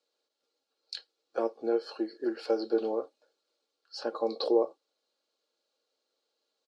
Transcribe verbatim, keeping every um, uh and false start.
vingt-neuf rue Ulphace Benoist, cinquante-trois,